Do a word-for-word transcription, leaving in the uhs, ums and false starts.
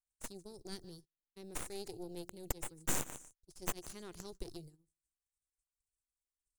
If you won't let me, I am afraid it will make no difference, because I cannot help it, you know.